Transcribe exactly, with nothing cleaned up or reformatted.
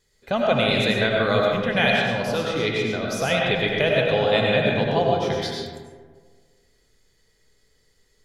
The company is a member of International Association of Scientific, Technical, and Medical Publishers.